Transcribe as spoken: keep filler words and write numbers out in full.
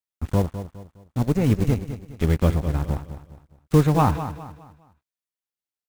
说吧，啊，不介意不介意。这位歌手回答说：“说实话，